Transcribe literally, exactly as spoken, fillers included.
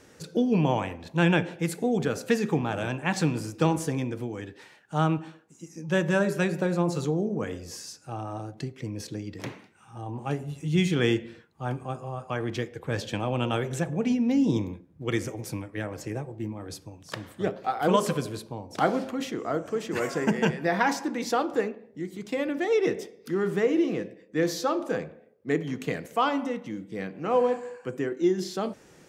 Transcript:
It's all mind. No, no, it's all just physical matter and atoms dancing in the void. Um, those, those, those answers are always uh, deeply misleading. Um, I, usually, I'm, I, I reject the question. I want to know exactly, what do you mean, what is ultimate reality? That would be my response. Yeah, I, philosopher's I would, response. I would push you. I would push you. I'd say, there has to be something. You, you can't evade it. You're evading it. There's something. Maybe you can't find it, you can't know it, but there is something.